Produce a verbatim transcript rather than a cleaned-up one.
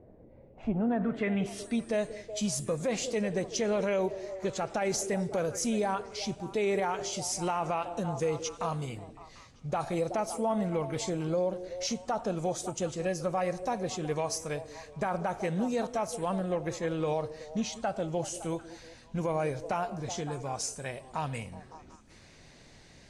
Și nu ne duce în ispită, ci zbăvește-ne de cel rău, căci a Ta este împărăția și puterea și slava în veci. Amin. Dacă iertați oamenilor greșelile lor, și Tatăl vostru cel ceresc vă va ierta greșelile voastre, dar dacă nu iertați oamenilor greșelile lor, nici Tatăl vostru nu vă va ierta greșelile voastre. Amin.